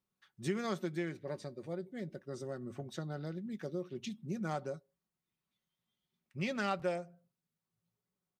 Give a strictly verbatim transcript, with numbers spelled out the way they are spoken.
девяносто девять процентов аритмии, так называемой функциональной аритмии, которых лечить не надо. Не надо.